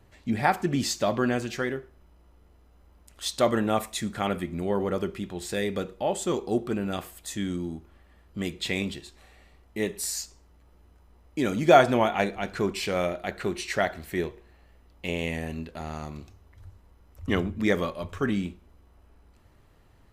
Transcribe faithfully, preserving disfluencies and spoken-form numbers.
You have to be stubborn as a trader. Stubborn enough to kind of ignore what other people say, but also open enough to make changes. It's, you know, you guys know I, I coach uh, I coach track and field, and um, you know, we have a, a pretty